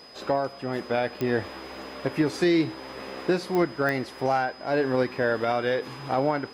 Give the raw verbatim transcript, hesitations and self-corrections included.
scarf joint back here. If you'll see, this wood grain's flat. I didn't really care about it. I wanted to